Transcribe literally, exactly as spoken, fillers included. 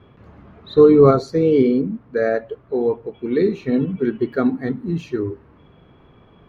So you are saying that overpopulation will become an issue.